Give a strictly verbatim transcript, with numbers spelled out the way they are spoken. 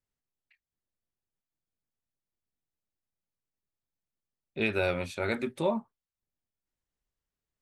ايه ده؟ مش الحاجات دي بتوع؟